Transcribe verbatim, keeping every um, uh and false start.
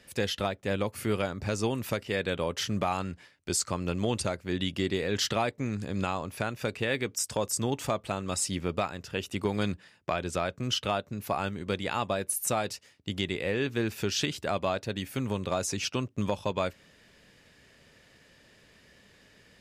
Der Streik der Lokführer im Personenverkehr der Deutschen Bahn. Bis kommenden Montag will die G D L streiken. Im Nah- und Fernverkehr gibt's trotz Notfahrplan massive Beeinträchtigungen. Beide Seiten streiten vor allem über die Arbeitszeit. Die G D L will für Schichtarbeiter die fünfunddreißig Stunden Woche bei